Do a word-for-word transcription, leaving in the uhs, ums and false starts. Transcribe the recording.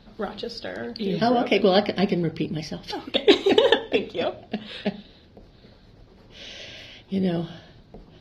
Rochester. Yeah. Oh, okay. Well, I can, I can repeat myself. Okay. Thank you. You know,